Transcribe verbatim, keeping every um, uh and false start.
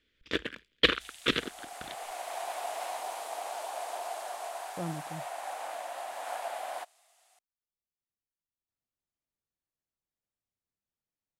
فاهمك آه.